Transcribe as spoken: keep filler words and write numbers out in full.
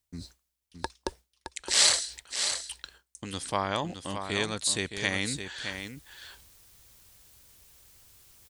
on the file. Okay, let's say pain.